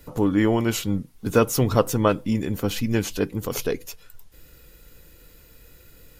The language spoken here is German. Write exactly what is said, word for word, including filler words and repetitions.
napoleonischen Besatzung hatte man ihn in verschiedenen Städten versteckt.